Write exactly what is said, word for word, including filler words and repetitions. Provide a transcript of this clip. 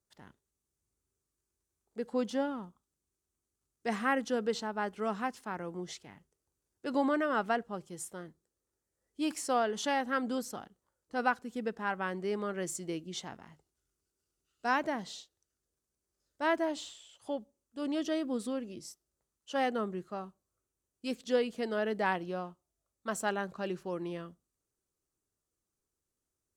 به کجا؟ به هر جا بشود راحت فراموش کرد. به گمانم اول پاکستان. یک سال، شاید هم دو سال، تا وقتی که به پرونده ما رسیدگی شود. بعدش؟ بعدش خب دنیا جای بزرگی است. شاید آمریکا. یک جایی کنار دریا. مثلا کالیفرنیا.